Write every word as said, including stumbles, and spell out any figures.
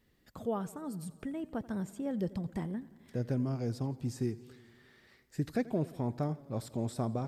croissance du plein potentiel de ton talent. Tu as tellement raison. Puis c'est, c'est très confrontant lorsqu'on s'embarque